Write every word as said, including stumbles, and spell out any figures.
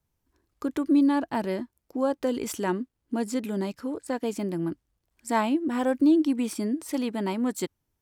कुतुब मिनार आरो कुवत अल इस्लाम मस्जिद लुनायखौ जागायजेनदोंमोन, जाय भारतनि गिबिसिन सोलिबोनाय मस्जिद।